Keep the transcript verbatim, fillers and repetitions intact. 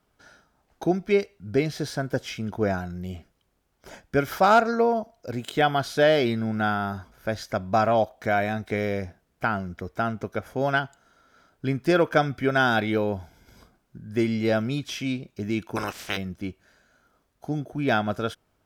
Compie ben sessantacinque anni. Per farlo richiama a sé, in una festa barocca e anche tanto, tanto cafona, l'intero campionario degli amici e dei conoscenti con cui ama trascorrere